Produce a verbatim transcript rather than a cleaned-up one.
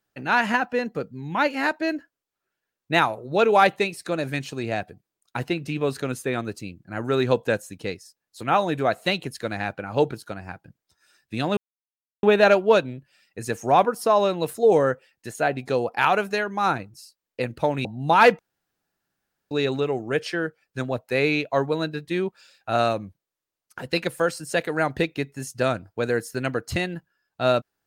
not happen, but might happen. Now, what do I think is going to eventually happen? I think Deebo's going to stay on the team, and I really hope that's the case. So not only do I think it's going to happen, I hope it's going to happen. The only way that it wouldn't is if Robert Saleh and LaFleur decide to go out of their minds and pony my a little richer than what they are willing to do. Um, I think a first and second round pick get this done, whether it's the number ten uh,